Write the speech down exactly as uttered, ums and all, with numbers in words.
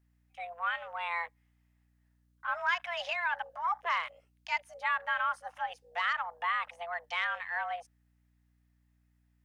One where, unlikely hero of the bullpen, gets the job done. Also, the Phillies battled back as they were down early.